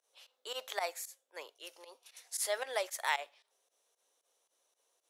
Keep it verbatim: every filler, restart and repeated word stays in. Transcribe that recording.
eight likes नहीं eight नहीं seven likes आए